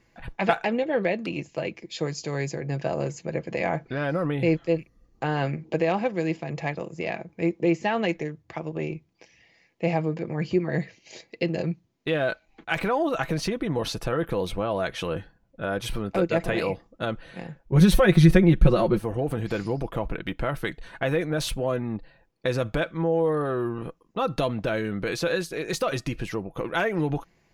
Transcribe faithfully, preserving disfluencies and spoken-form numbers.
I've uh, I've never read these like short stories or novellas, whatever they are. Yeah, nor me. They've been, um, but they all have really fun titles. Yeah, they they sound like they're probably they have a bit more humor in them. Yeah, I can almost I can see it being more satirical as well, actually. Uh, just from the, oh, that title, um, yeah. Which is funny because you think you'd put it up with Verhoeven, who did RoboCop, and it'd be perfect. I think this one is a bit more not dumbed down, but it's it's it's not as deep as RoboCop. I think RoboCop